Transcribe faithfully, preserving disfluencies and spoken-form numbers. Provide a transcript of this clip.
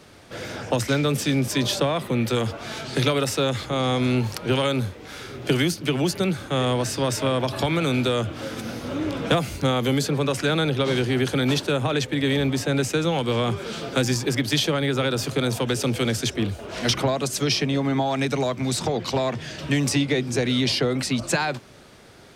Aus Ländern sind, sind stark und äh, ich glaube, dass äh, ähm, wir waren, wir, wussten, wir wussten, äh, was, was äh, was kommen und äh, ja, äh, wir müssen von das lernen. Ich glaube, wir, wir können nicht äh, alle Spiele gewinnen bis Ende der Saison, aber äh, es, ist, es gibt sicher einige Sachen, dass wir können verbessern für das nächste Spiel. Es ist klar, dass zwischen ihm und eine Niederlage muss kommen. Klar, neun Siege in der Serie ist schön gewesen. zehn